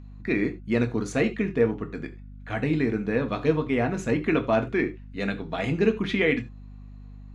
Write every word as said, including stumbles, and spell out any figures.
எனக்கு ஒரு சைக்கிள் தேவைப்பட்டது. கடையில இருந்த வகை வகையான சைக்கிளை பார்த்து எனக்கு பயங்கர குஷி ஆயிடுச்சு.